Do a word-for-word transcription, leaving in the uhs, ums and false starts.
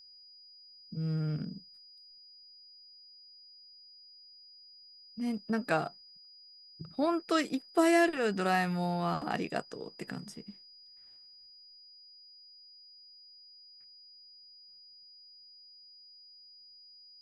うん。ね、なんか、ほんといっぱいあるドラえもんはありがとうって感じ。